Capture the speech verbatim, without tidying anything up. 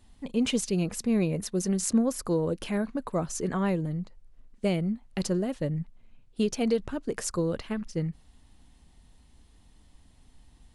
An interesting experience was in a small school at Carrickmacross in Ireland. Then, at eleven, he attended public school at Hampton.